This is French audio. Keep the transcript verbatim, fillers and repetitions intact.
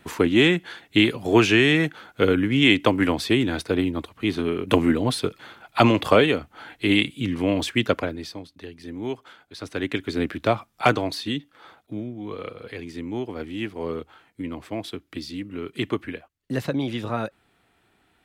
foyer. Et Roger, euh, lui, est ambulancier. Il a installé une entreprise d'ambulance à Montreuil. Et ils vont ensuite, après la naissance d'Éric Zemmour, s'installer quelques années plus tard à Drancy, où euh, Éric Zemmour va vivre une enfance paisible et populaire. La famille vivra